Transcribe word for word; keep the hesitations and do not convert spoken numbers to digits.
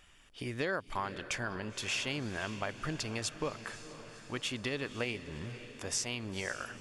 He thereupon determined to shame them by printing his book, which he did at Leyden the same year.